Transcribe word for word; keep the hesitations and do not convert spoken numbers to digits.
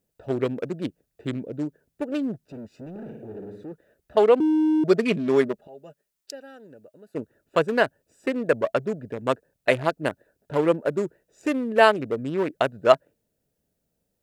ꯊꯧꯔꯝ ꯑꯗꯨꯒꯤ ꯊꯤꯝ ꯑꯗꯨ ꯄꯨꯛꯅꯤꯡ ꯆꯤꯡꯁꯤꯟꯅꯤꯡꯉꯥꯏ ꯑꯣꯏꯔꯕꯁꯨ ꯊꯧꯔꯝ ꯍꯧꯕꯗꯒꯤ ꯂꯣꯏꯕ ꯐꯥꯎꯕ ꯆꯔꯥꯡꯅꯕ ꯑꯃꯁꯨꯡ ꯐꯖꯅ ꯁꯤꯟꯗꯕ ꯑꯗꯨꯒꯤꯗꯃꯛ ꯑꯩꯍꯥꯛꯅ ꯊꯧꯔꯝ ꯑꯗꯨ ꯁꯤꯟ ꯂꯥꯡꯂꯤꯕ ꯃꯤꯑꯣꯏ ꯑꯗꯨꯗ